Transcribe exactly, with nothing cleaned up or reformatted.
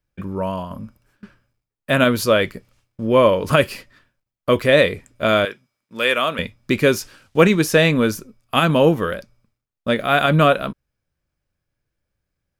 wrong. And I was like, whoa, like, okay, uh, lay it on me. Because what he was saying was, I'm over it. Like, I, I'm not... I'm,